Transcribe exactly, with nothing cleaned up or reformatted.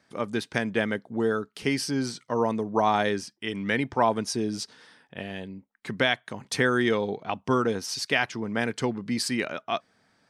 of this pandemic where cases are on the rise in many provinces, and Quebec, Ontario, Alberta, Saskatchewan, Manitoba, B C, uh,